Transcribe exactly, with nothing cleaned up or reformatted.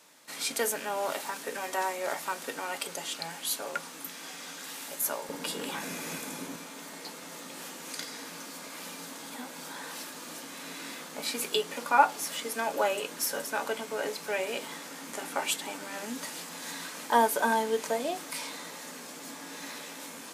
She doesn't know if I'm putting on dye or if I'm putting on a conditioner, so it's all okay. Yep. And she's apricot, so she's not white, so it's not going to go as bright the first time round as I would like.